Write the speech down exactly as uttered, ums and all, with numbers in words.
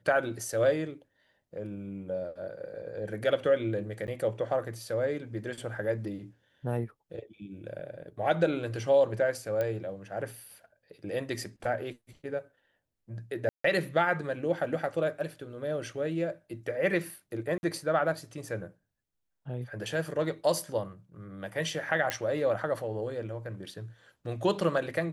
بتاع السوائل. ال- الرجاله بتوع الميكانيكا وبتوع حركه السوائل بيدرسوا الحاجات دي. ايوه. ال- معدل الانتشار بتاع السوائل، او مش عارف الاندكس بتاع ايه كده. ده عرف بعد ما اللوحه اللوحه طلعت ألف وثمانمائة وشويه، اتعرف الاندكس ده بعدها ب ستين سنه. ايوه. فانت شايف الراجل اصلا ما كانش حاجه عشوائيه ولا حاجه فوضويه اللي هو كان بيرسمها، من كتر ما اللي كان